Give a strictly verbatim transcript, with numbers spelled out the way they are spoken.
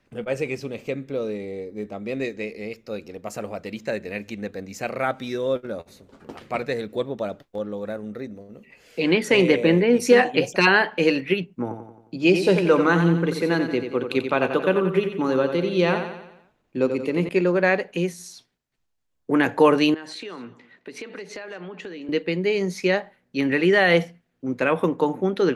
Me parece que es un ejemplo de, de también de, de esto de que le pasa a los bateristas de tener que independizar rápido los, las partes del cuerpo para poder lograr un ritmo, ¿no? En esa independencia eh, sí, está el ritmo, y eso es lo más impresionante, porque para tocar un ritmo de batería, lo que tenés que lograr es una coordinación. Pues siempre se habla mucho de independencia, y en realidad es un trabajo en conjunto del